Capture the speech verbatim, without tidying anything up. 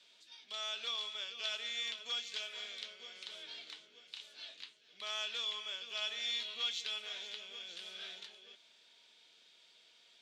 معلومه غریب کشتنه، معلومه غریب کشتنه.